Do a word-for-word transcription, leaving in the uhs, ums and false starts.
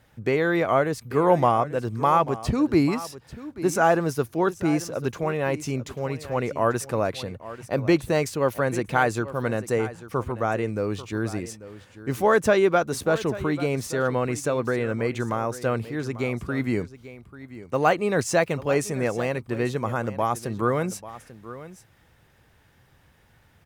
Bay Area Artist Girl Mob. That is Mob with two B's. This item is the fourth piece of the twenty nineteen twenty twenty Artist Collection. And big thanks to our friends at Kaiser Permanente for providing those jerseys. Before I tell you about the special pregame ceremony celebrating a major milestone, here's a game preview. The Lightning are second place in the Atlantic Division behind the Boston Bruins.